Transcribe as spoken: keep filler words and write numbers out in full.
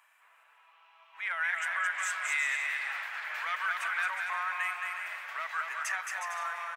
We are experts in rubber to metal bonding, rubber to Teflon,